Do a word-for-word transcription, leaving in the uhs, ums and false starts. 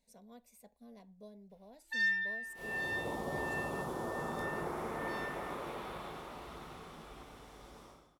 Faut savoir que ça prend la bonne brosse, une brosse qui est...